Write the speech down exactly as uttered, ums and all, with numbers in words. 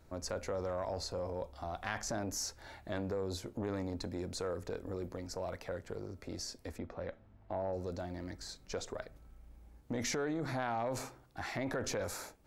et cetera. There are also uh, accents, and those really need to be observed. It really brings a lot of character to the piece if you play all the dynamics just right. Make sure you have a handkerchief